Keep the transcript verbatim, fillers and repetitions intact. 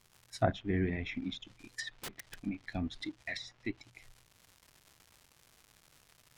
Such variation is to be expected when it comes to aesthetic.